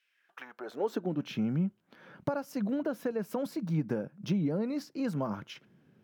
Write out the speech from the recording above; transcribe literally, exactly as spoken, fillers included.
Clippers no segundo time, para a segunda seleção seguida de Giannis e Smart.